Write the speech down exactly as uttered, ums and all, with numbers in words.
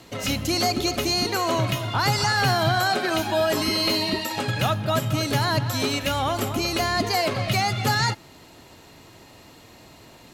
चिठी लिखिथिलु I love you बोली रक थिला कि रंग थिला जे